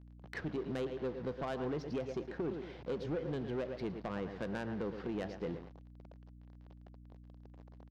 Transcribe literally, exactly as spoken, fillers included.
Could it make the, the final list? Yes, it could. It's written and directed by Fernando Frias del